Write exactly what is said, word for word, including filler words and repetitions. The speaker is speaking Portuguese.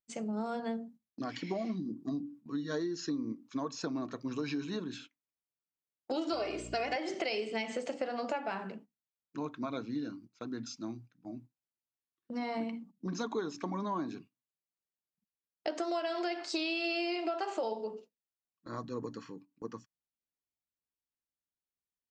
semana. Ah, que bom. Um, e aí, assim, final de semana, tá com os dois dias livres? Os dois. Na verdade, três, né? Sexta-feira eu não trabalho. Oh, que maravilha. Não sabia disso, não. Que bom. É. Me diz uma coisa, você tá morando onde? Eu tô morando aqui em Botafogo. Ah, adoro Botafogo. Botafogo.